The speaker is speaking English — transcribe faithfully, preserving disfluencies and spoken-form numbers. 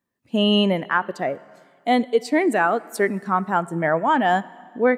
pain, and appetite. And it turns out certain compounds in marijuana work